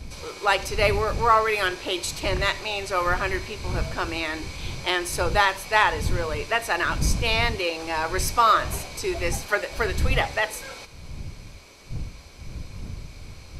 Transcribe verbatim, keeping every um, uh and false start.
like today, we're, we're already on page ten. That means over one hundred people have come in. And so that's, that is really, that's an outstanding uh, response to this, for the, for the tweet up. That's